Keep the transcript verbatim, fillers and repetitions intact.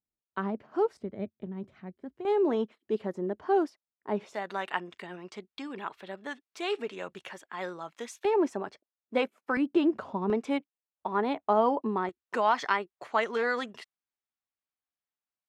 I posted it and I tagged the family because in the post I said, like, I'm going to do an outfit of the day video because I love this family so much. They freaking commented on it. Oh my gosh, I quite literally